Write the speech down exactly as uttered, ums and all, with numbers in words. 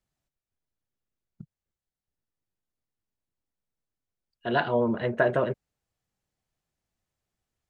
لا هو انت انت